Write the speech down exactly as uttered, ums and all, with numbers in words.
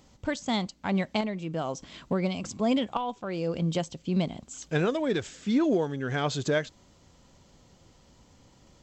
percent on your energy bills. We're going to explain it all for you in just a few minutes. And another way to feel warm in your house is to actually